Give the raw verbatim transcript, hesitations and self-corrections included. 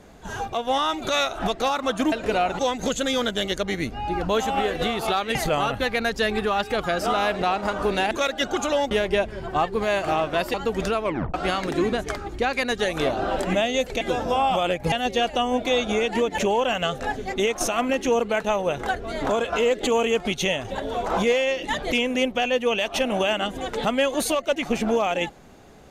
अवाम का वकार मजरूह करार को हम खुश नहीं होने देंगे कभी भी। ठीक है, बहुत शुक्रिया जी। इस्लाम इस्लाम आप क्या कहना चाहेंगे जो आज का फैसला है इमरान खान को नया करके कुछ लोगों किया गया? आपको मैं आ, वैसे तो गुजरावाल आप यहाँ मौजूद हैं, क्या कहना चाहेंगे आप? मैं ये कहना चाहता हूँ कि ये जो चोर है ना, एक सामने चोर बैठा हुआ है और एक चोर ये पीछे है। ये तीन दिन पहले जो इलेक्शन हुआ है ना, हमें उस वक्त ही खुशबू आ रही